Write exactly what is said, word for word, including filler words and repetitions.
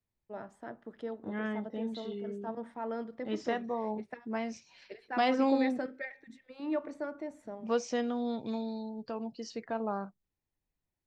lá, sabe? Porque eu, eu Ah, prestava atenção no que eles entendi. estavam falando o tempo Isso é todo. bom. Eles estavam Mas, eles estavam mas ali não, conversando perto de mim e eu prestando atenção. você não, não, então não quis ficar lá.